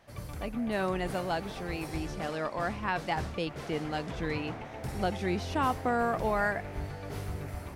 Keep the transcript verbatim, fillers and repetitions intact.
like known as a luxury retailer or have that baked in luxury luxury shopper, or